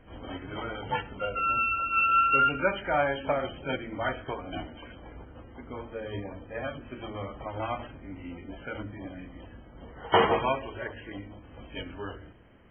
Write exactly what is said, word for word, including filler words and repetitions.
So the Dutch guys started studying bicycle dynamics because they uh, they happened to do a, a lot in the, in the seventies and eighties. A lot was actually James Work.